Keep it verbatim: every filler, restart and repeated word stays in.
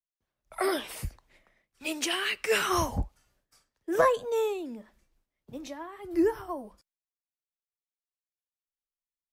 Earth! Ninja, go! Lightning! Ninja, go!